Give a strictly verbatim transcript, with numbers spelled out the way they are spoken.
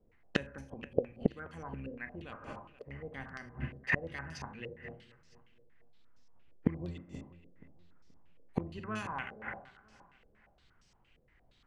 แต่แต่ผมผมคิดว่าพลังหนึ่งนะที่แบบใช้ในการทานใช้ในการให้ฉันเลยคุณคุณคุณคิดว่า